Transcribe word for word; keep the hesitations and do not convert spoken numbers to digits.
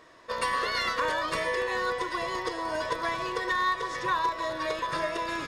I'm looking out the window at the rain and I was driving me crazy.